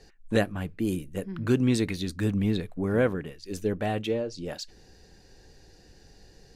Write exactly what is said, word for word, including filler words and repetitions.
that might be, that mm. good music is just good music, wherever it is. Is there bad jazz? Yes.